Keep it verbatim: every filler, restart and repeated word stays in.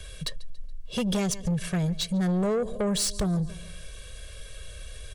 He gasped in French in a low, hoarse tone.